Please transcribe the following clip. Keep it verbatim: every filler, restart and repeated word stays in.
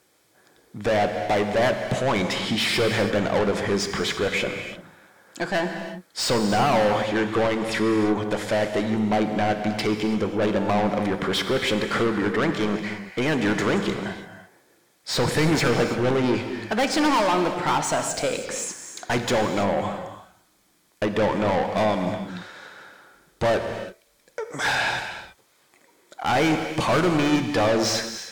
that by that point he should have been out of his prescription. Okay. So now you're going through the fact that you might not be taking the right amount of your prescription to curb your drinking, and you're drinking. So things are like really... I'd like to know how long the process takes. I don't know. I don't know. Um, but I, part of me does